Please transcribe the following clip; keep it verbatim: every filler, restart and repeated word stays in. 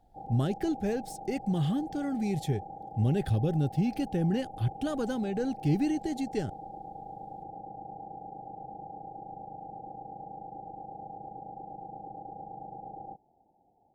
Michael Phelps એક મહાન તરણવીર છે. મને ખબર નથી કે તેમણે આટલા બધા મેડલ કેવી રીતે જીત્યા.